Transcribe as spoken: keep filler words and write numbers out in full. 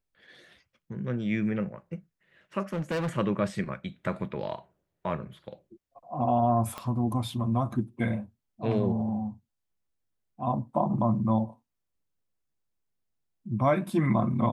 そんなに有名なのか。え、サクさん自体は佐渡島行ったことはあるんですか？ああ、佐渡島なくて、あおおの、アンパンマンの、バイキンマンの